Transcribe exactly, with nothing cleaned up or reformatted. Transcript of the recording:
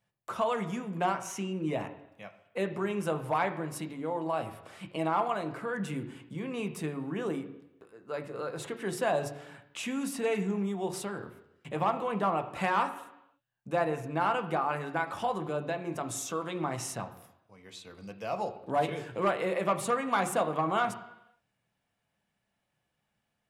color you've not seen yet. Yep. It brings a vibrancy to your life. And I want to encourage you, you need to really, like uh, Scripture says, choose today whom you will serve. If I'm going down a path that is not of God, is not called of God, that means I'm serving myself. Well, you're serving the devil. Right? Shoot. Right. If I'm serving myself, if I'm not